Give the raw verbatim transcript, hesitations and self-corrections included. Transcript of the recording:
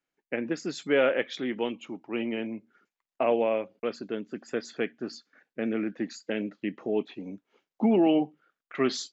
And this is where I actually want to bring in our Resident SuccessFactors analytics and reporting guru, Chris